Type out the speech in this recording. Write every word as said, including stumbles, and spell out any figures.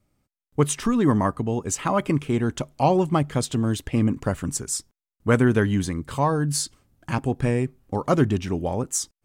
What's truly remarkable is how I can cater to all of my customers' payment preferences, whether they're using cards, Apple Pay, or other digital wallets.